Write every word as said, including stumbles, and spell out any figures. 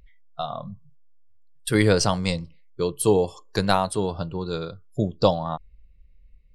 呃 Twitter 上面有做跟大家做很多的互动啊，